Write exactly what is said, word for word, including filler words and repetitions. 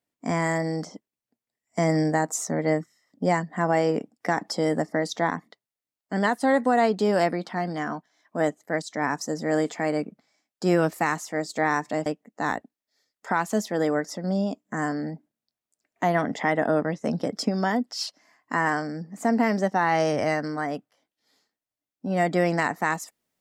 And, and that's sort of, yeah, how I got to the first draft. And that's sort of what I do every time now with first drafts, is really try to do a fast first draft. I think that process really works for me. Um, I don't try to overthink it too much. Um, sometimes if I am like, you know, doing that fast